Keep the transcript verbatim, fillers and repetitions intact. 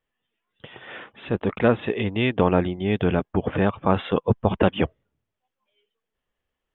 Cette classe est née dans la lignée de la pour faire face aux porte-avions.